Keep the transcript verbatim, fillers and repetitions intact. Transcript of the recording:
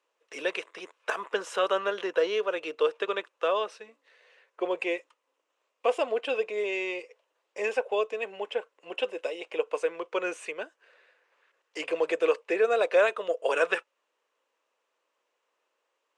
Dile que esté tan pensado, tan al detalle para que todo esté conectado así. Como que pasa mucho de que en ese juego tienes muchos, muchos detalles que los pasas muy por encima. Y como que te los tiran a la cara como horas después.